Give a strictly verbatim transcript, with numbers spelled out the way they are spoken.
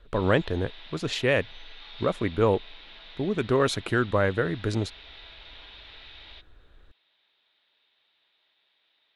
but rent in it was a shed, roughly built, but with a door secured by a very business